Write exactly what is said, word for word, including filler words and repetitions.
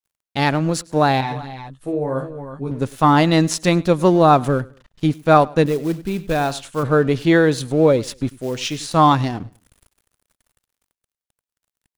Adam was glad, for, with the fine instinct of a lover, he felt that it would be best for her to hear his voice before she saw him.